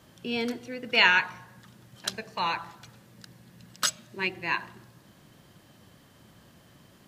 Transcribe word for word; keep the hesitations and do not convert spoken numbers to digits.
in through the back of the clock like that.